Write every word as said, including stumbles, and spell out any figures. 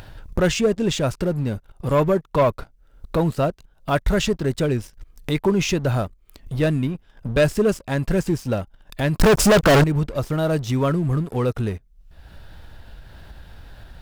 प्रशियातील शास्त्रज्ञ Robert Koch कंसात अठराशे त्रेचाळीस एकोणीसशे दहा यांनी बॅसिलस ॲन्थ्रॅसिसला अँथ्रॅक्सला कारणीभूत असणारा जीवाणू म्हणून ओळखले.